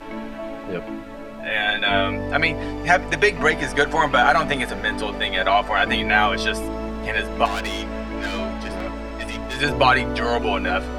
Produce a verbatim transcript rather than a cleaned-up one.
Yep. And um, I mean, have, the big break is good for him, but I don't think it's a mental thing at all for him. I think now it's just, can his body, you know, just is, he, is his body durable enough